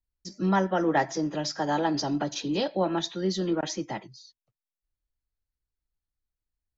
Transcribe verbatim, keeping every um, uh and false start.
mal valorats entre els catalans amb batxiller o amb estudis universitaris.